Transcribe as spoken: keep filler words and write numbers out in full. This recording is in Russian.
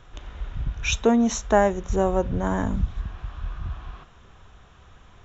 что не ставит заводная